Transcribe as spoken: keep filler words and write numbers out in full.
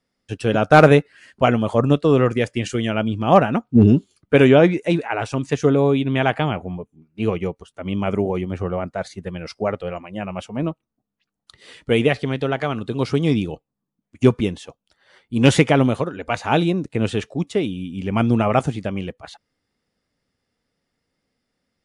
ocho de la tarde, pues a lo mejor no todos los días tienes sueño a la misma hora, ¿no? Uh-huh. Pero yo a las once suelo irme a la cama, como digo yo, pues también madrugo, yo me suelo levantar siete menos cuarto de la mañana más o menos, pero hay días que me meto en la cama, no tengo sueño y digo, yo pienso, y no sé qué a lo mejor le pasa a alguien que nos escuche y, y le mando un abrazo si también le pasa.